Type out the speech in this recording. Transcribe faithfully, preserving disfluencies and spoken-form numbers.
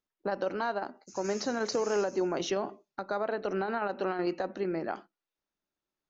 La tornada, que comença en el seu relatiu major, acaba retornant a la tonalitat primera.